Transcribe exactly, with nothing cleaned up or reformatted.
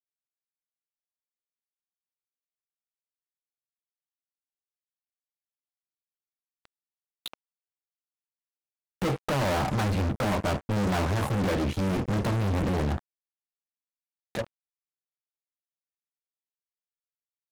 เกาะหมายถึงเกาะแบบมีเราแค่คนเดียวดิพี่ไม่ต้องมีคนอื่นนะ